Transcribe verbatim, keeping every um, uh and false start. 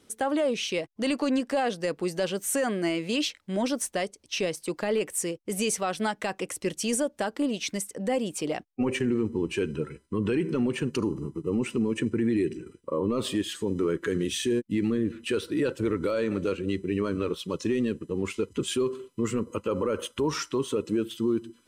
составляющая. Далеко не каждая, пусть даже ценная вещь, может стать частью коллекции. Здесь важна как экспертиза, так и личность дарителя. Мы очень любим получать дары. Но дарить нам очень трудно, потому что мы очень привередливы. А у нас есть фондовая комиссия, и мы часто и отвергаем, и даже не принимаем на рассмотрение, потому что это все нужно отобрать то, что соответствует